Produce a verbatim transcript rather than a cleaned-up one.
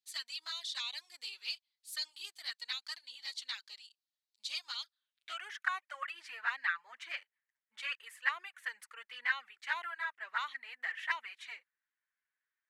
સદીમાં શારંગદેવે સંગીત રત્નાકરની રચના કરી, જેમાં તુરુષ્કા તોડી જેવા નામો છે, જે ઇસ્લામિક સંસ્કૃતિના વિચારોના પ્રવાહને દર્શાવે છે.